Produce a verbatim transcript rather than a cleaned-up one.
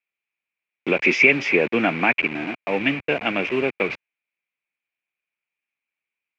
L'eficiència d'una màquina augmenta a mesura que els